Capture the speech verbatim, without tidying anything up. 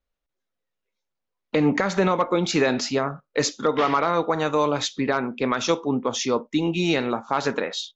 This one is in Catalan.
En cas de nova coincidència, es proclamarà el guanyador l'aspirant que major puntuació obtingui en la fase tres.